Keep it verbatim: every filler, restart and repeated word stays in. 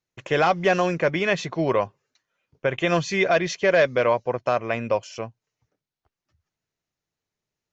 Che l'abbiano in cabina è sicuro, perché non si arrischierebbero a portarla indosso.